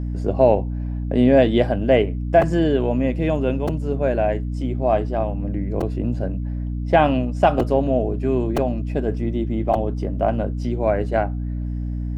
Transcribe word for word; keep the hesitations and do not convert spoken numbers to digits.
的时候，因为也很累，但是我们也可以用人工智慧来计划一下我们旅游行程。像上个周末我就用 ChatGPT 帮我简单的计划一下